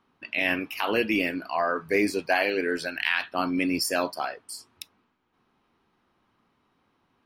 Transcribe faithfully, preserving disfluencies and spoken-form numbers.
and callidian are vasodilators and act on many cell types.